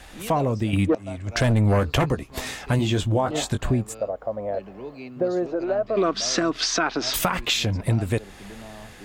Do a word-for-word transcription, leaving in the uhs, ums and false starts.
follow the, the trending word Tubridy, and you just watch the tweets that are coming out. There is a level of self-satisfaction in the video.